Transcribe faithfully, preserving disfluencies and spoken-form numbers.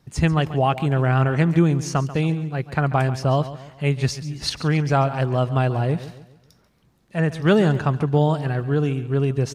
It's him like walking around or him doing something like kind of by himself, and he just screams out, "I love my life." And it's really uncomfortable, and I really, really dis